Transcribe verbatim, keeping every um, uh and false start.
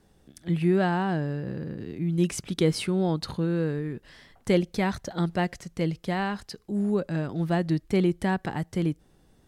lieu à euh, une explication entre euh, telle carte impacte telle carte, ou euh, on va de telle étape à telle étape.